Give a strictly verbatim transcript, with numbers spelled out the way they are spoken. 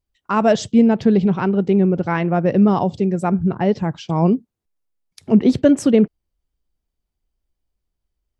Aber es spielen natürlich noch andere Dinge mit rein, weil wir immer auf den gesamten Alltag schauen. Und ich bin zu dem